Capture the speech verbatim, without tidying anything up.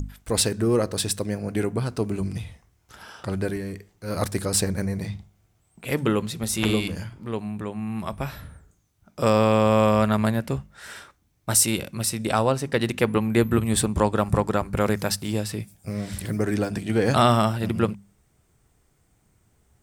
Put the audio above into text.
prosedur atau sistem yang mau dirubah atau belum nih? Kalau dari uh, artikel C N N ini? Kayak belum sih, masih belum ya? belum belum apa uh, namanya tuh masih masih di awal sih Kak. Jadi kayak belum dia belum nyusun program-program prioritas dia sih. Hmm, kan baru dilantik juga ya? Uh, hmm. Jadi belum